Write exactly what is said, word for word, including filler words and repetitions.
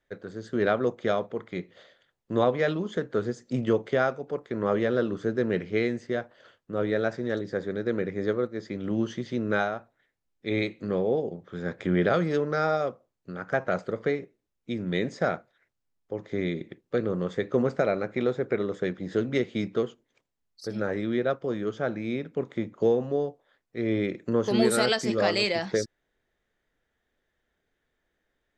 Entonces se hubiera bloqueado porque no había luz, entonces, ¿y yo qué hago? Porque no habían las luces de emergencia, no habían las señalizaciones de emergencia, porque sin luz y sin nada, eh, no, pues aquí hubiera habido una, una catástrofe inmensa, porque, bueno, no sé cómo estarán aquí los, e- pero los edificios viejitos, pues Sí. nadie hubiera podido salir, porque cómo eh, no se ¿Cómo hubieran usar las activado los escaleras? sistemas.